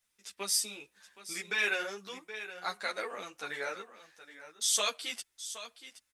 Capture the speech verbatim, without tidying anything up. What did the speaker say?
tipo assim, liberando a cada run, tá ligado? Só que, só que